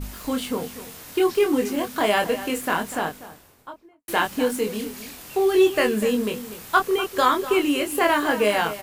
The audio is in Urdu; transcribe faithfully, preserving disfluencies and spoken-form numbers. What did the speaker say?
خوش ہوں کیونکہ مجھے قیادت کے ساتھ ساتھ اپنے ساتھیوں سے بھی پوری تنظیم میں اپنے کام کے لیے سراہا گیا۔